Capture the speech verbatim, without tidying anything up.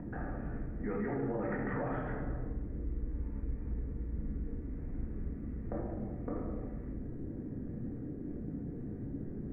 You're the only one I can trust.